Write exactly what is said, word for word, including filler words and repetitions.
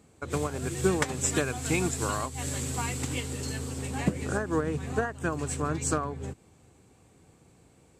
The one in Methuen instead of Kingsborough. Anyway, that film was fun, so